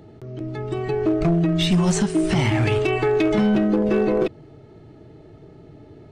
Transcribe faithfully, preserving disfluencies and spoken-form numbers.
She was a fairy.